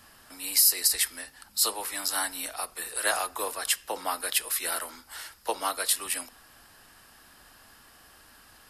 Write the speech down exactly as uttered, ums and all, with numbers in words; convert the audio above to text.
miejsce jesteśmy zobowiązani, aby reagować, pomagać ofiarom, pomagać ludziom.